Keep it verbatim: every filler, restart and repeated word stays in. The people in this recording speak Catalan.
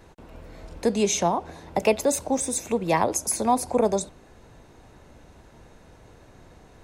Tot i això, aquests dos cursos fluvials són els corredors